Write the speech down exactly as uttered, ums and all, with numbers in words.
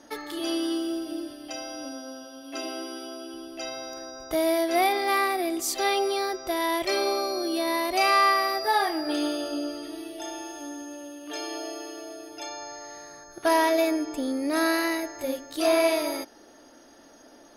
Develar el sueño te arrullaré a dormir. Valentina, te quiero.